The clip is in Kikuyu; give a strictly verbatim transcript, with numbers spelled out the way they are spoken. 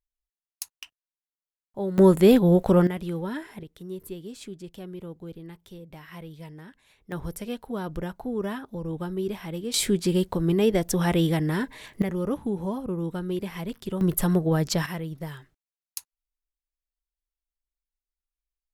Ũmũthĩ gũgũkorwo na riũa rĩkinyĩtie gĩcunjĩ kĩa mĩrongo ĩrĩ na kenda harĩ igana na ũhotekeku wa mbura kuura ũrũgamĩire harĩ gĩcunjĩ gĩa ikũmi na ithatũ harĩ igana, naruo rũhuho rũrũgamĩire harĩ kilomita mũgwanja harĩ ithaa.